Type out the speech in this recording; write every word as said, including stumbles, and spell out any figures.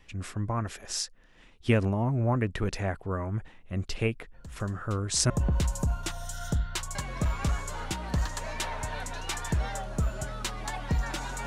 from Boniface. He had long wanted to attack Rome and take from her some